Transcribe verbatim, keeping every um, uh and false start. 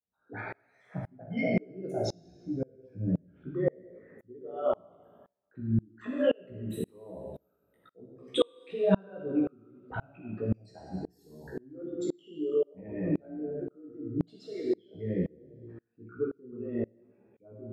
이 얘기가 다시 근데 내가 그 카메라를 들이면서 어떻게 하다 보니 그 바뀌는 건 사실 아니겠어. 이런 찍힌 여러 장면을 눈치채게 됐죠. 그것 때문에 나도